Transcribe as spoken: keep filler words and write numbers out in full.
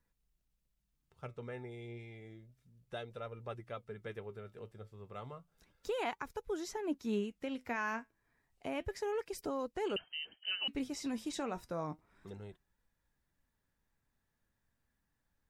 χαρτωμένη time travel, buddy cop, περιπέτεια, ό,τι είναι αυτό το πράγμα. Και αυτά που ζήσαν εκεί τελικά ε, έπαιξε ρόλο και στο τέλος. Υπήρχε συνοχή σε όλο αυτό. Εννοείται.